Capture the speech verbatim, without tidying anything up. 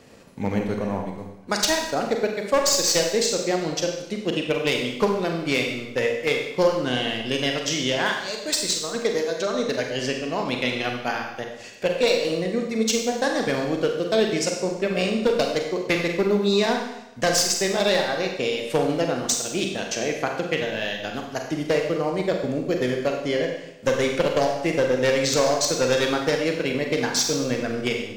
Momento economico? Ma certo, anche perché forse se adesso abbiamo un certo tipo di problemi con l'ambiente e con l'energia, e queste sono anche le ragioni della crisi economica in gran parte, perché negli ultimi cinquanta anni abbiamo avuto il totale disaccoppiamento dell'economia dal sistema reale che fonda la nostra vita, cioè il fatto che la, la, l'attività economica comunque deve partire da dei prodotti, da delle risorse, da delle materie prime che nascono nell'ambiente.